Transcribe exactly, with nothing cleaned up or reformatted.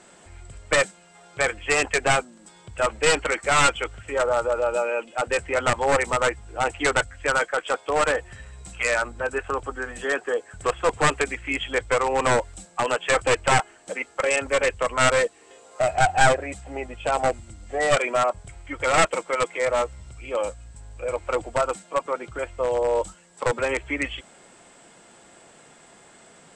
per, per gente da, da dentro il calcio, sia da, da, da, da addetti ai lavori, ma da, anch'io da, sia da calciatore che adesso dopo dirigente, lo so quanto è difficile per uno a una certa età riprendere e tornare ai ritmi, diciamo, veri, ma più che altro quello che era, io ero preoccupato proprio di questo problemi fisici